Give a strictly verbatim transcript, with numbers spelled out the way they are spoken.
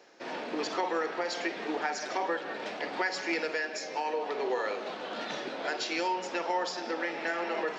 who has covered equestrian, who has covered equestrian events all over the world. And she owns the Horse in the Ring now, number